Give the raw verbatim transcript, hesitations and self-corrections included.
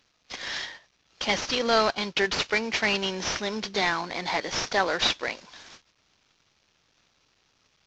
Castillo entered spring training slimmed down and had a stellar spring.